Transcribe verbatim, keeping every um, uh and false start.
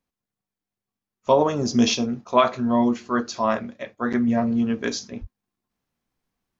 Following his mission, Clark enrolled for a time at Brigham Young University.